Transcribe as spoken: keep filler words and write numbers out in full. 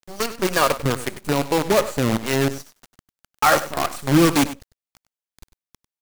absolutely not a perfect film, but what film is? Our thoughts will be